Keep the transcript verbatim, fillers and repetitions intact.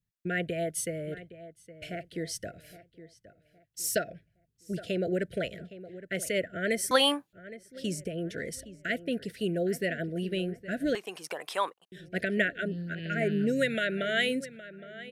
My dad said, My dad said pack your stuff. Pack your stuff. So we came up with a plan. I said, honestly, he's dangerous. I think if he knows that I'm leaving, I really think he's going to kill me. Like, I'm not, I'm, I, I knew in my mind